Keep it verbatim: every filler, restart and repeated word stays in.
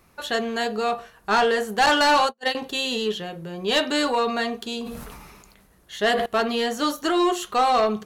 pszennego, ale z dala od ręki, żeby nie było męki. Szedł Pan Jezus dróżką